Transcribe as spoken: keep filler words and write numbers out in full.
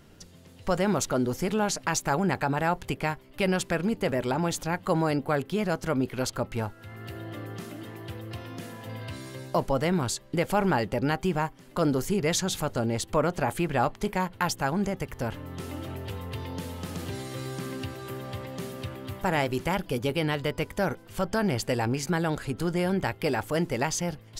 Podemos conducirlos hasta una cámara óptica que nos permite ver la muestra como en cualquier otro microscopio. O podemos, de forma alternativa, conducir esos fotones por otra fibra óptica hasta un detector. Para evitar que lleguen al detector fotones de la misma longitud de onda que la fuente láser,